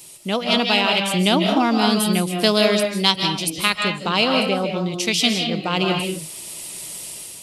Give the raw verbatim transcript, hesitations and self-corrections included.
No antibiotics, no hormones, no fillers, nothing. Just packed with bioavailable nutrition that your body